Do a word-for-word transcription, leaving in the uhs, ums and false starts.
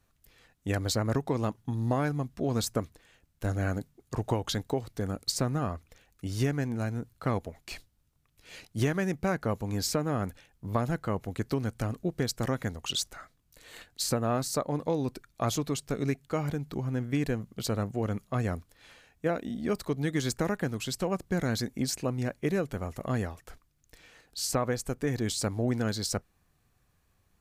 Ja me saamme rukoilla maailman puolesta. Tänään rukouksen kohteena Sanaa, jemeniläinen kaupunki. Jemenin pääkaupungin Sanaan vanha kaupunki tunnetaan upeasta rakennuksestaan. Sanaassa on ollut asutusta yli kaksituhattaviisisataa vuoden ajan, ja jotkut nykyisistä rakennuksista ovat peräisin islamia edeltävältä ajalta. Savesta tehdyissä muinaisissa